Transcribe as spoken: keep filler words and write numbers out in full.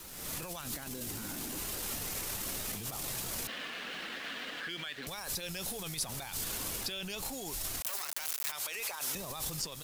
ระหว่างการเดินทางหรือเปล่าคือหมายถึงว่าเจอเนื้อคู่มันมีสองแบบเจอเนื้อคู่ระหว่างการทางไปด้วยกันนึกออกว่าคนโสด